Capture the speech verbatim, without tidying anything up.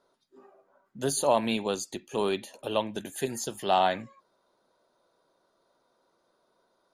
This army was deployed along the defensive line.